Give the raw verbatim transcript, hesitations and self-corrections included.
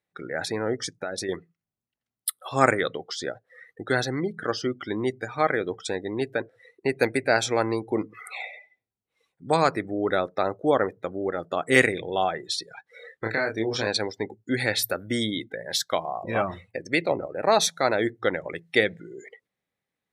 mikrosykliä, siinä on yksittäisiä harjoituksia, niin kyllähän se mikrosykli, niiden harjoituksienkin, niiden, niiden pitäisi olla niin kuin vaativuudeltaan, kuormittavuudeltaan erilaisia. Me käytiin usein semmoista niin kuin yhdestä viiteen skaalaa, että vitonen oli raskaana ja ykkönen oli kevyin.